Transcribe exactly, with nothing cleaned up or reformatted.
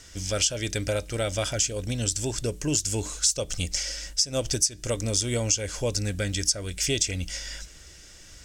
W Warszawie temperatura waha się od minus dwóch do plus dwóch stopni. Synoptycy prognozują, że chłodny będzie cały kwiecień.